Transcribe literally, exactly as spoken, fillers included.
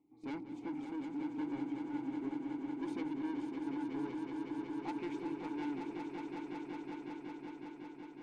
certo? Os servidores, os servidores, a questão também